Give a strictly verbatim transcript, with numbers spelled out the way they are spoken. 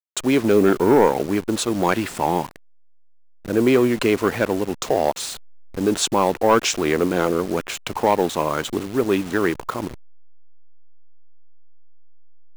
we have known an earl, we have been so mighty fond." And Amelia gave her head a little toss, and then smiled archly in a manner which, to Cradell's eyes, was really very becoming.